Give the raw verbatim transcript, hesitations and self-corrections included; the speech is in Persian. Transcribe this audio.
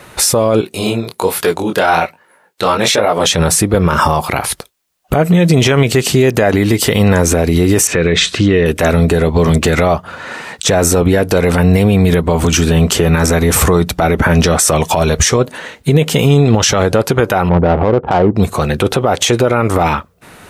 سال این گفتگو در دانش روانشناسی به محاق رفت. بعد میاد اینجا میگه که یه دلیلی که این نظریه سرشتی درونگرا برونگرا جذابیت داره و نمیمیره با وجود اینکه نظریه فروید برای پنجاه سال غالب شد، اینه که این مشاهدات پدر مادرها رو تایید میکنه. دو تا بچه دارن و